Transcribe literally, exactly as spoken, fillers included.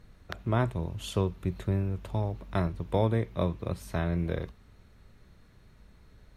Metal sewed between the top and the body of the cylinder.